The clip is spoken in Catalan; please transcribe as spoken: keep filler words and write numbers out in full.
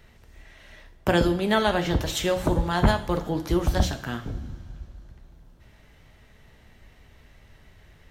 Predomina la vegetació formada per cultius de secà.